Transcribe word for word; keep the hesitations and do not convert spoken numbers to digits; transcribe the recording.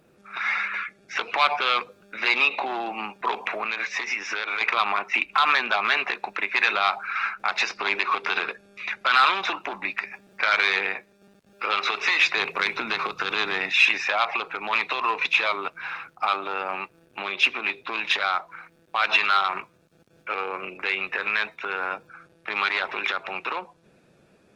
să poată veni cu propuneri, sesizări, reclamații, amendamente cu privire la acest proiect de hotărâre. În anunțul public care însoțește proiectul de hotărâre și se află pe monitorul oficial al municipiului Tulcea, pagina de internet primaria tulcea punct ro,